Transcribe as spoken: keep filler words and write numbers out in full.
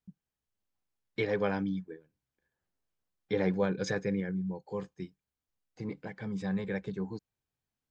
Era igual a mí, weón. Era igual, o sea, tenía el mismo corte. Tenía la camisa negra que yo justo.